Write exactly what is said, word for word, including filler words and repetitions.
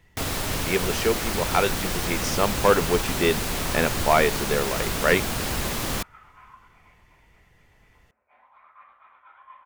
Be able to show people how to duplicate some part of what you did and apply it to their life, right?